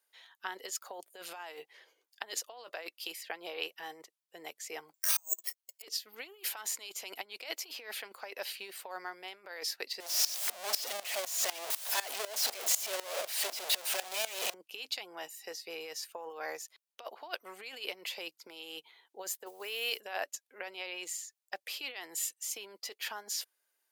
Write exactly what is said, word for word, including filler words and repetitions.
and it's called The Vow, and it's all about Keith Raniere and the N X I V M cult. It's really fascinating, and you get to hear from quite a few former members, which is most interesting. Uh, you also get to see a lot of footage of Raniere engaging with his various followers. But what really intrigued me was the way that Raniere's appearance seemed to transform